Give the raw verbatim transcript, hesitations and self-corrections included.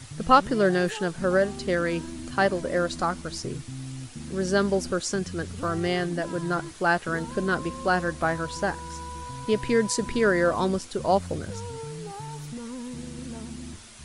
The popular notion of hereditary titled aristocracy resembles her sentiment for a man that would not flatter and could not be flattered by her sex. He appeared superior almost to awfulness.